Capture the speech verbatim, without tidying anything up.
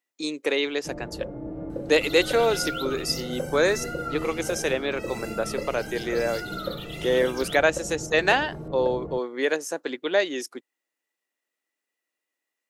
increíble esa canción. De, de hecho, si, si puedes, yo creo que esa sería mi recomendación para ti el día de hoy. Que buscaras esa escena o, o vieras esa película y escucharas